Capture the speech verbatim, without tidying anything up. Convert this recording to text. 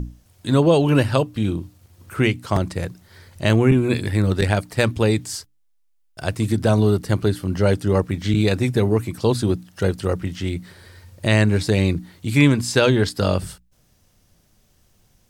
you know what, we're going to help you create content. And we're even, you know, they have templates. I think you could download the templates from DriveThruRPG. I think they're working closely with DriveThruRPG. And they're saying you can even sell your stuff